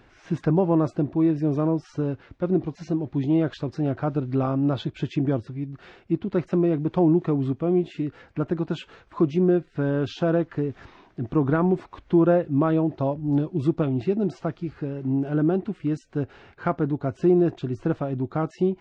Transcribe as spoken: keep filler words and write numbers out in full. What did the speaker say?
systemowo następuje związaną z pewnym procesem opóźnienia kształcenia kadr dla naszych przedsiębiorców. I, i tutaj chcemy jakby tą lukę uzupełnić, i dlatego też wchodzimy w szereg programów, które mają to uzupełnić. Jednym z takich elementów jest hub edukacyjny, czyli strefa edukacji,